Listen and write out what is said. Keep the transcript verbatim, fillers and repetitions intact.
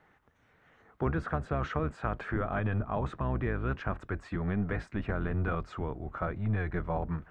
Bundeskanzler Scholz hat für einen Ausbau der Wirtschaftsbeziehungen westlicher Länder zur Ukraine geworben.